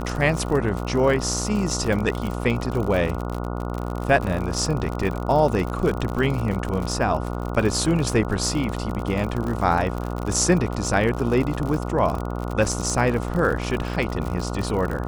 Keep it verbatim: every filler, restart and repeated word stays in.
transport of joy seized him that he fainted away. Fetnah and the syndic did all they could to bring him to himself, but as soon as they perceived he began to revive, the syndic desired the lady to withdraw, lest the sight of her should heighten his disorder.